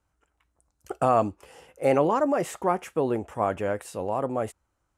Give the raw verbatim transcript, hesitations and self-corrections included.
Um, and a lot of my scratch building projects, a lot of my